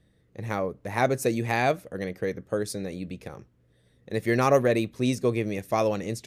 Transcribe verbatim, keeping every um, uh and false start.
and how the habits that you have are going to create the person that you become. And if you're not already, please go give me a follow on Instagram.